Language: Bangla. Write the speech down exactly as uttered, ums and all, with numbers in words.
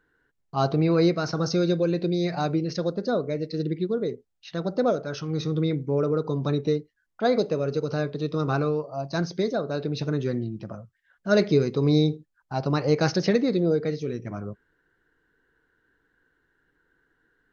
আর তুমি ওই পাশাপাশি ওই যে বললে তুমি বিজনেসটা করতে চাও, গ্যাজেট ট্যাজেট বিক্রি করবে, সেটা করতে পারো। তার সঙ্গে সঙ্গে তুমি বড় বড় কোম্পানিতে ট্রাই করতে পারো, যে কোথাও একটা যদি তোমার ভালো চান্স পেয়ে যাও তাহলে তুমি সেখানে জয়েন নিয়ে নিতে পারো। তাহলে কি হয়, তুমি আহ, তোমার এই কাজটা ছেড়ে দিয়ে তুমি ওই কাজে চলে যেতে পারবে।